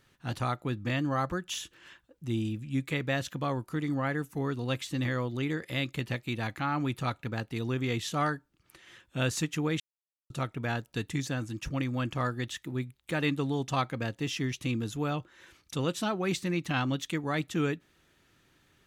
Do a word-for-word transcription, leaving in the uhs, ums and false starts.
I talk with Ben Roberts, the U K basketball recruiting writer for the Lexington Herald Leader and Kentucky dot com. We talked about the Olivier Sark uh, situation. We talked about the two thousand twenty-one targets. We got into a little talk about this year's team as well. So let's not waste any time. Let's get right to it.